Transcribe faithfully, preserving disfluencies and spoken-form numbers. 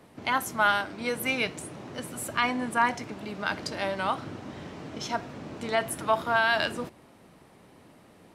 Erstmal, wie ihr seht, ist es eine Seite geblieben aktuell noch. Ich habe die letzte Woche so